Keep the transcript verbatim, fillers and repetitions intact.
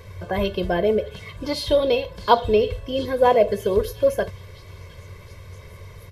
पता है के बारे में, जिस शो ने अपने तीन हज़ार एपिसोड्स तो